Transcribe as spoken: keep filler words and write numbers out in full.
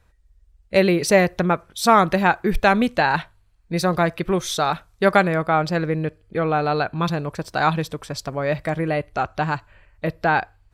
Eli se, että mä saan tehdä yhtään mitään, niin se on kaikki plussaa. Jokainen, joka on selvinnyt jollain lailla masennuksesta tai ahdistuksesta, voi ehkä rileittaa tähän, että